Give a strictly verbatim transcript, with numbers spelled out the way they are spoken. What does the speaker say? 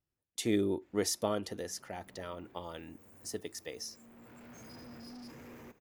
to respond to this crackdown on civic space?